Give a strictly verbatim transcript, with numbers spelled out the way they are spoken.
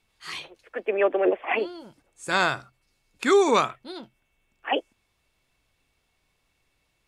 はい、作ってみようと思います。はい、うん、さあ今日は、うん、はい